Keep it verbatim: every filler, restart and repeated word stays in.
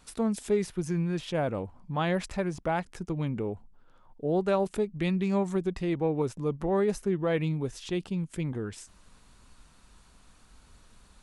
Stone's face was in the shadow. Myers had his back to the window. Old Elphick, bending over the table, was laboriously writing with shaking fingers.